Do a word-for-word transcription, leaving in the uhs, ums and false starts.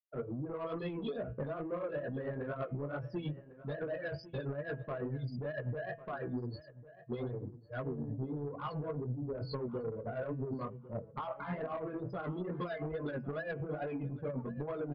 You know what I mean? Yeah, and I love that, man. And I, when I see that last that last fight, that that fight was, man, that was, you know, I wanted to do that so bad. I, was my, I, I had already signed me and Black men. That's the last one I didn't get to come, but boy, let me